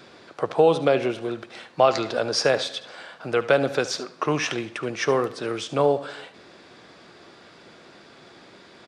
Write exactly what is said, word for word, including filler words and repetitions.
Proposed measures will be modelled and assessed, and their benefits crucially to ensure that there is no